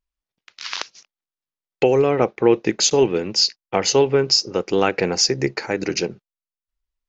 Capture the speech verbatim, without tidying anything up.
Polar aprotic solvents are solvents that lack an acidic hydrogen.